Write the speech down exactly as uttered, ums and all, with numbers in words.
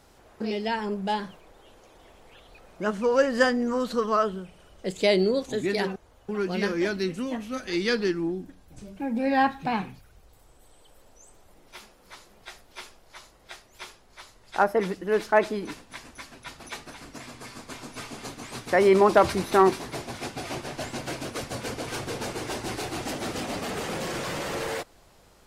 On est là en bas. La forêt des animaux sauvages. Est-ce qu'il y a un ours? Est-ce qu'il y a... Pour le voilà. dire, il y a des ours et il y a des loups. Des lapins. Ah, c'est le, le train qui... Ça y est, il monte en puissance.